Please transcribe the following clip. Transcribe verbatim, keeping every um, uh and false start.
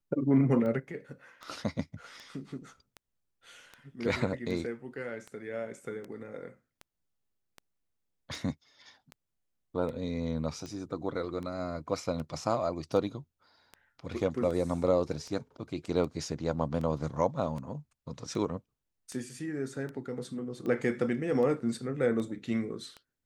algún monarca. No, fíjate Claro, que en esa ey, época estaría, estaría buena. claro, eh, no sé si se te ocurre alguna cosa en el pasado, algo histórico. Por Pu- ejemplo, había Pues nombrado trescientos que creo que sería más o menos de Roma, ¿o no? No estoy seguro. sí, sí, sí, de esa época más o menos. La que también me llamaba la atención es la de los vikingos.